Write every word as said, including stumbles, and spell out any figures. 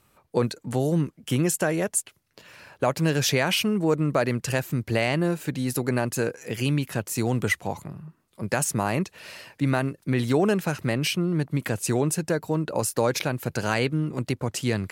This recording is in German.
Und worum ging es da jetzt? Laut den Recherchen wurden bei dem Treffen Pläne für die sogenannte Remigration besprochen. Und das meint, wie man millionenfach Menschen mit Migrationshintergrund aus Deutschland vertreiben und deportieren